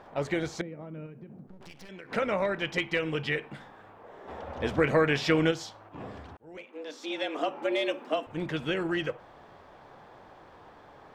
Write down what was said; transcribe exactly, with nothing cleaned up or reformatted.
I was gonna say on uh, difficulty ten, they're kind of hard to take down legit, as Bret Hart has shown us. We're waiting to see them huffing and puffing because they're real.